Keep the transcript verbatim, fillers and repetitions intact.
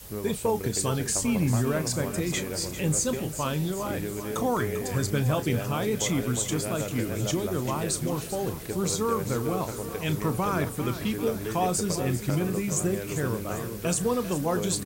They focus on exceeding your expectations and simplifying your life. Corient has been helping high achievers just like you enjoy their lives more fully, preserve their wealth, and provide for the people, causes, and communities they care about. As one of the largest